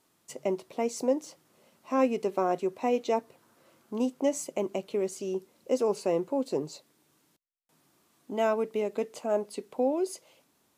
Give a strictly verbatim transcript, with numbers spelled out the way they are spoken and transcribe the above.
and placement, how you divide your page up, neatness and accuracy is also important. Now would be a good time to pause